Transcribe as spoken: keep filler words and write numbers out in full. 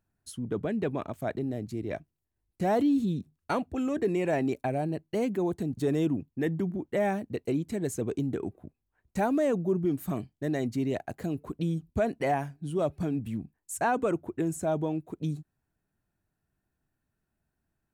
su daban-daban a faɗin Najeriya. Tarihi an ɓullo da Naira ne a ranar ɗaya ga watan Janairu na dubu ɗaya da ɗari tara da saba'in da uku. Ta maye gurbin Fan na Najeriya a kan kuɗi Fan ɗaya zuwa Fan biyu, tsabar kuɗin sabon kuɗi.